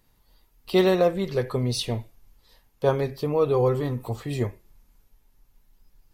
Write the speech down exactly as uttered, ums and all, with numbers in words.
Quel est l'avis de la commission ? Permettez-moi de relever une confusion.